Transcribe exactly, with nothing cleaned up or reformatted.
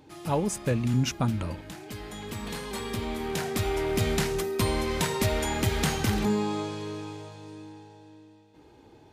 aus Berlin-Spandau.